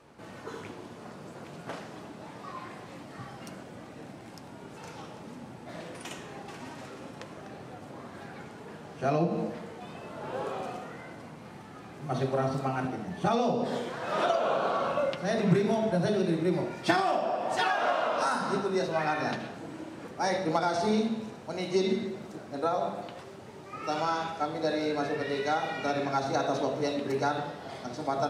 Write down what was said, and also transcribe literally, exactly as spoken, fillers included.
Shalom. Masih kurang semangat ini. Shalom. Saya di Brimob dan saya juga di Brimob. Shalom. Shalom. Ah, itu dia semangatnya. Baik, terima kasih menizin Jenderal. Pertama kami dari Masuk P T I K, kita terima kasih atas waktu yang diberikan dan kesempatan